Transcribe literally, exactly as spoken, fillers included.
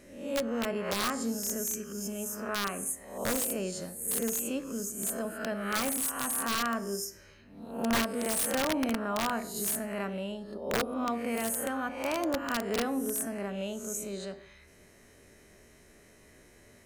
irregularidade nos seus ciclos menstruais, ou seja, seus ciclos estão ficando mais espaçados, uma duração menor de sangramento ou uma alteração até no padrão do sangramento, ou seja,